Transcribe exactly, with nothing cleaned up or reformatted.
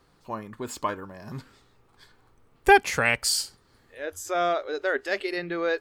point with Spider-Man. That tracks. It's uh, they're a decade into it.